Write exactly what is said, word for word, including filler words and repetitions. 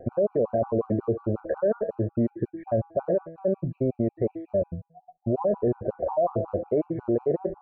Another application occurs is due to transthyretin gene mutation. What is the cause of age-related